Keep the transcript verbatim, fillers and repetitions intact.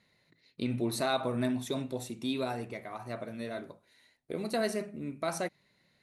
impulsada por una emoción positiva de que acabas de aprender algo. Pero muchas veces mm, pasa